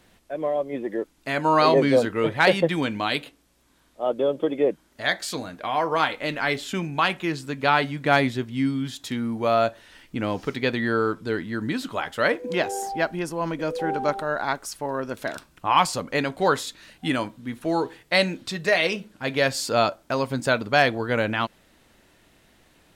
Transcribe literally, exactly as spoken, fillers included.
M R L Music Group. M R L Music Group. How you doing, Mike? Uh, doing pretty good. Excellent. All right. And I assume Mike is the guy you guys have used to, uh, you know, put together your their, your musical acts, right? Yes. Yep. He's the one we go through to book our acts for the fair. Awesome. And, of course, you know, before – and today, I guess, uh, elephants out of the bag, we're going to announce